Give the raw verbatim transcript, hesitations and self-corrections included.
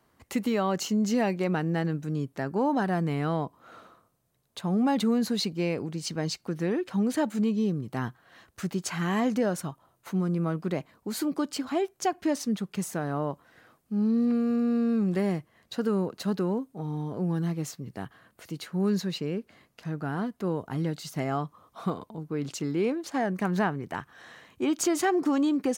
드디어 진지하게 만나는 분이 있다고 말하네요. 정말 좋은 소식에 우리 집안 식구들 경사 분위기입니다. 부디 잘 되어서 부모님 얼굴에 웃음꽃이 활짝 피었으면 좋겠어요. 음, 네. 저도, 저도, 어, 응원하겠습니다. 부디 좋은 소식, 결과 또 알려주세요. 오구일칠 님 사연 감사합니다. 일칠삼구 님께서